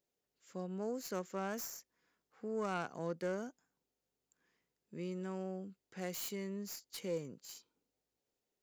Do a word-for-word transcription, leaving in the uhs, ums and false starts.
for most of us who are older we know passions change